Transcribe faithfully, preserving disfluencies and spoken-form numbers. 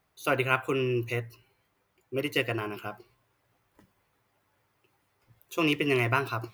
สวัสดีครับคุณเพชรไม่ได้เจอกันนานนะครับช่วงนี้เป็นยังไงบ้างครับ